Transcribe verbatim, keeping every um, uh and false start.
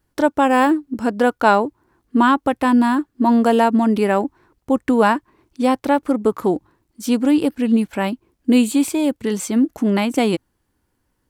सूत्रपाड़ा, भद्रकआव मा पटाना मंगला मन्दिराव पटुआ यात्रा फोरबोखौ जिब्रै एप्रिलनिफ्राय नैजिसे एप्रिलसिम खुंनाय जायो।